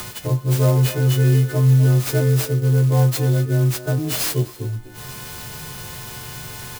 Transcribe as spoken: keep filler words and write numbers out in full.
Okazało się, że jej kombinacja niestety bardziej elegancka niż sukni.